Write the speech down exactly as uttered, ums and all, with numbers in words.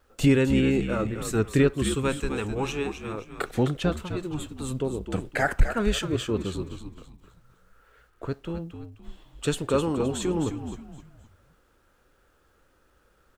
тирани, а, се натрият носовете, не може... А, какво означава това? Вие да гласувате за Доналд Тръмп? Как така вие ще гласувате за Доналд Тръмп? Което, честно казвам, много силно ме...